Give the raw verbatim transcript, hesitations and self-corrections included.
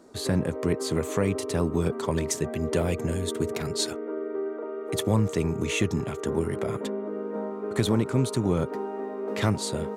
percent of Brits are afraid to tell work colleagues they've been diagnosed with cancer. It's one thing we shouldn't have to worry about. Because when it comes to work, cancer